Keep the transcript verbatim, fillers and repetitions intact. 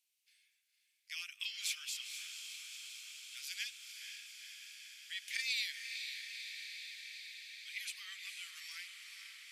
God owes her something, doesn't it? Repay you. But here's what I would love to remind you.